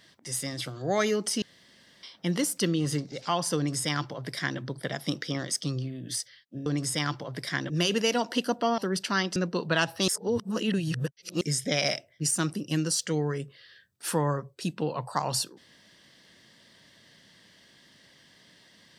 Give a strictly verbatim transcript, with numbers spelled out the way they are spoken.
descends from royalty. And this to me is also an example of the kind of book that I think parents can use. An example of the kind of, maybe they don't pick up on authors trying to in the book, but I think oh, what you do is that is something in the story for people across